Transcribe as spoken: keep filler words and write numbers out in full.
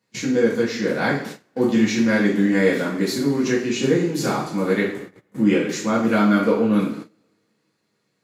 girişimleri taşıyarak o girişimlerle dünyaya damgasını vuracak işlere imza atmaları. Bu yarışma bir anlamda onun